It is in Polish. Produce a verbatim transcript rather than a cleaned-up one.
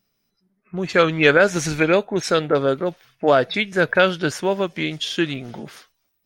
"Musiał nieraz z wyroku sądowego płacić za każde słowo pięć szylingów."